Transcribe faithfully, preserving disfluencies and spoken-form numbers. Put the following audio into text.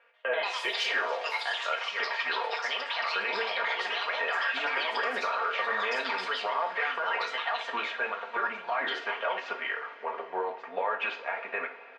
And six-year-old. A six-year-old. Her name is Emily. Her name is Emily. She is the granddaughter of a man named Rob Trellis, who has spent thirty years at Elsevier, one of the world's largest academic